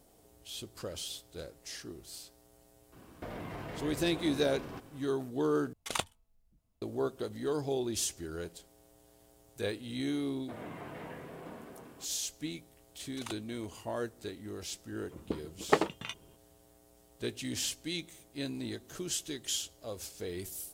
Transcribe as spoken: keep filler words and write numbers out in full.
suppress that truth. So we thank you that your word, the work of your Holy Spirit, that you speak to the new heart that your Spirit gives, that you speak in the acoustics of faith,